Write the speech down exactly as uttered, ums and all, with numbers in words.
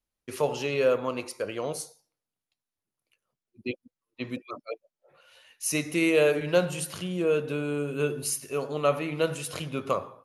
J'ai forgé euh, mon expérience au dé- au début de ma carrière. C'était euh, une industrie euh, de. euh, c'était- on avait une industrie de pain.